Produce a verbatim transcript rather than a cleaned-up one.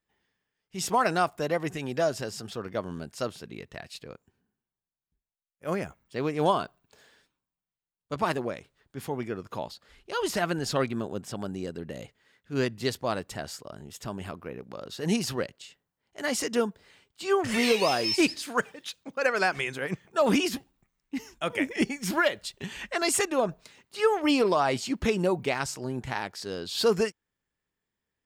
He's smart enough that everything he does has some sort of government subsidy attached to it. Oh, yeah. Say what you want. But by the way, before we go to the calls, you know, I was having this argument with someone the other day who had just bought a Tesla, and he was telling me how great it was. And he's rich. And I said to him, do you realize... he's rich? Whatever that means, right? No, he's... okay. He's rich. And I said to him, do you realize you pay no gasoline taxes so that